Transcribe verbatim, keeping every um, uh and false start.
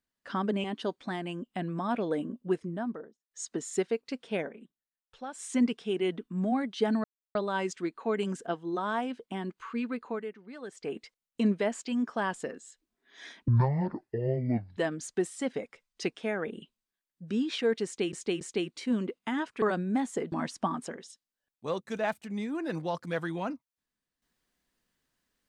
combinatorial planning and modeling with numbers specific to Carrie, plus syndicated more generalized recordings of live and pre-recorded real estate investing classes. Not all of them specific to Carrie. Be sure to stay, stay, stay tuned after a message from our sponsors. Well, good afternoon and welcome everyone.